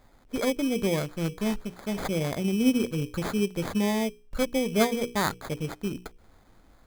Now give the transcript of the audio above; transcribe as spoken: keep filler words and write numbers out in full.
He opened the door for a breath of fresh air and immediately perceived the small, purple velvet box at his feet.